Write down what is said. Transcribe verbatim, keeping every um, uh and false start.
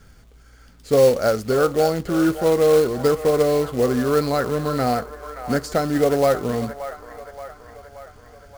So as they're going through your photos, their photos, whether you're in Lightroom or not, next time you go to Lightroom,